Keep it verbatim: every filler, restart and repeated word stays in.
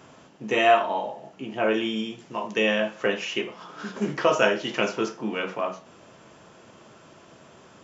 there or inherently not there friendship because I actually transfer school very fast